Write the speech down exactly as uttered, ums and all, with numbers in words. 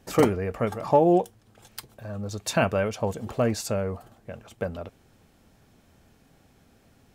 through the appropriate hole, and there's a tab there which holds it in place, so again just bend that